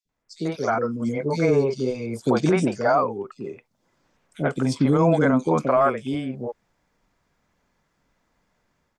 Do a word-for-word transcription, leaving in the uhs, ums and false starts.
Sí, claro, el muñeco que, que fue criticado porque al principio como que no encontraba el equipo.